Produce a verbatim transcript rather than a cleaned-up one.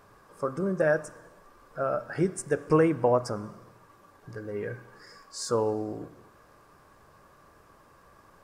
For doing that, uh, hit the play button in the layer. So